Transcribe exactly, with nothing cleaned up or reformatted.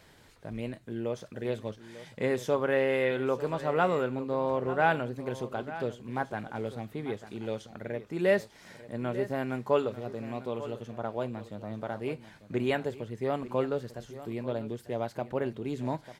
también los riesgos. Eh, sobre lo que hemos hablado del mundo rural, nos dicen que los eucaliptos matan a los anfibios y los reptiles. Eh, nos dicen Coldo, fíjate, no todos los elogios son para Whiteman, sino también para ti. Brillante exposición, Coldo se está sustituyendo a la industria vasca por el turismo